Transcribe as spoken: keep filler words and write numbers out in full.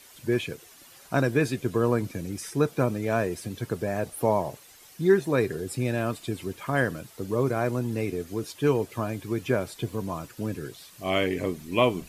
Bishop. On a visit to Burlington, he slipped on the ice and took a bad fall. Years later, as he announced his retirement, the Rhode Island native was still trying to adjust to Vermont winters. I have loved